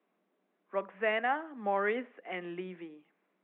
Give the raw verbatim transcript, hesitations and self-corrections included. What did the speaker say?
Roxana Morris and Levie